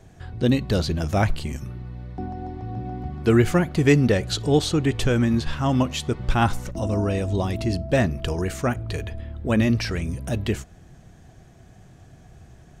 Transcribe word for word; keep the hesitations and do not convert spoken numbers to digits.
than it does in a vacuum. The refractive index also determines how much the path of a ray of light is bent or refracted when entering a different